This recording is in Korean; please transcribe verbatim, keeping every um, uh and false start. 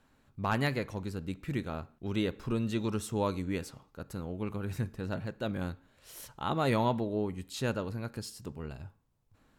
만약에 거기서 닉 퓨리가 우리의 푸른 지구를 수호하기 위해서 같은 오글거리는 대사를 했다면 아마 영화 보고 유치하다고 생각했을지도 몰라요.